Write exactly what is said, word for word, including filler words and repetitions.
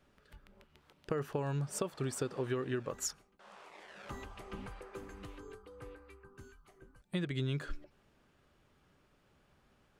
Perform soft reset of your earbuds. In the beginning,